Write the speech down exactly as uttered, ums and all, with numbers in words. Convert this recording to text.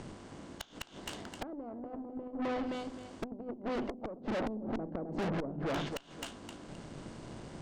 a na-eme emume ndị ụkọchukwu maka Tibua.